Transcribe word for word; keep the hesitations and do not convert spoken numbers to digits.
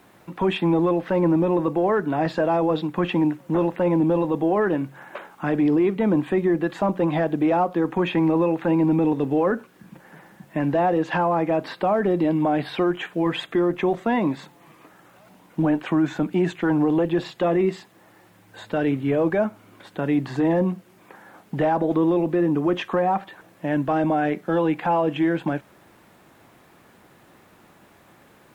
pushing the little thing in the middle of the board, and I said I wasn't pushing the little thing in the middle of the board, and I believed him and figured that something had to be out there pushing the little thing in the middle of the board. And that is how I got started in my search for spiritual things. Went through some Eastern religious studies, studied yoga, studied Zen, dabbled a little bit into witchcraft, and by my early college years, my